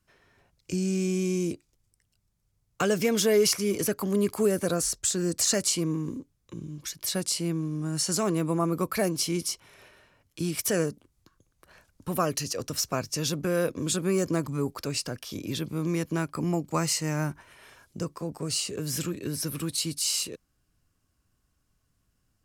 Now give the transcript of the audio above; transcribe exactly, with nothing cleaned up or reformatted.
I... Ale wiem, że jeśli zakomunikuję teraz przy trzecim, przy trzecim sezonie, bo mamy go kręcić i chcę powalczyć o to wsparcie, żeby, żeby jednak był ktoś taki i żebym jednak mogła się do kogoś zwró- zwrócić